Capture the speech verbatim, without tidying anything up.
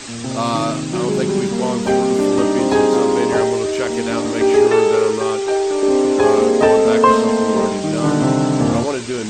Uh, I don't think we've gone through Philippians since I've been here. I'm going to check it out and make sure that I'm not uh, going back to something we've already done. But I want to do a